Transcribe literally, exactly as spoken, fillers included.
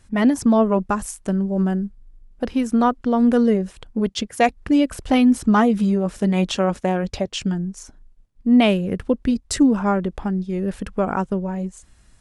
Man is more robust than woman, but he is not longer lived, which exactly explains my view of the nature of their attachments. Nay, it would be too hard upon you if it were otherwise.